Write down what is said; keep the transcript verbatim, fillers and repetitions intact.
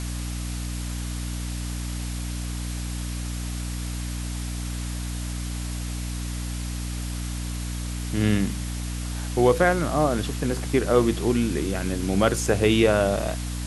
إمم. هو فعلًا آه، أنا شُفت ناس كتير أوي بتقول يعني الممارسة هي